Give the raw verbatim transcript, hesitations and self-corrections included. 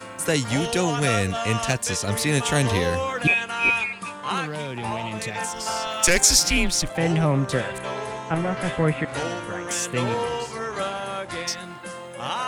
that you don't win in Texas. I'm seeing a trend here. On the road and win in Texas. Texas teams defend home turf. I'm not going to force your rights. Thank you.